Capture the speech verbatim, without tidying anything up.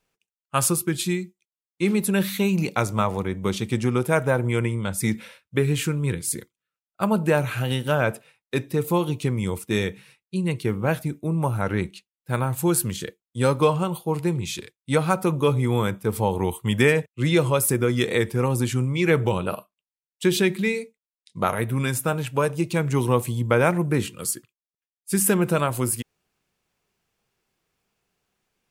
حساس به چی؟ این میتونه خیلی از موارد باشه که جلوتر در میان این مسیر بهشون میرسیم. اما در حقیقت اتفاقی که میفته اینه که وقتی اون محرک تنفس میشه یا گاهن خورده میشه یا حتی گاهی اون اتفاق رخ میده، ریه ها صدای اعتراضشون میره بالا. چه شکلی؟ برای دونستنش باید یکم جغرافیایی بدن رو بشناسیم. سیستم تنفسی